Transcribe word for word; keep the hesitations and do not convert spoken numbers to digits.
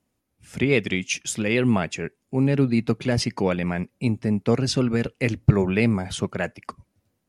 Friedrich Schleiermacher, un erudito clásico alemán, intentó resolver el "problema" socrático.